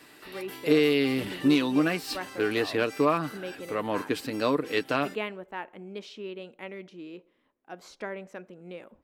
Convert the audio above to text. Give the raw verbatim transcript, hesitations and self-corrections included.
E, ni ongo naiz, Berolia Zigartua, programa orkesten gaur, eta